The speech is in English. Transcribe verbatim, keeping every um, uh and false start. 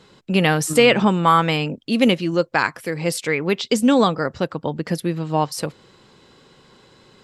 you know, stay at home momming, even if you look back through history, which is no longer applicable because we've evolved so